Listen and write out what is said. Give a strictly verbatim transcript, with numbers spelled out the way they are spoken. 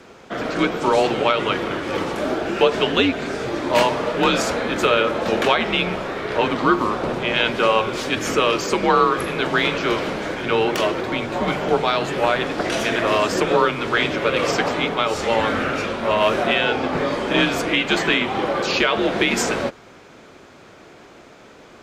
To it for all the wildlife and everything. But the lake um, was, it's a, a widening of the river, and um, it's uh, somewhere in the range of, you know, uh, between two and four miles wide, and uh, somewhere in the range of, I think, six to eight miles long. Uh, and it is a, just a shallow basin.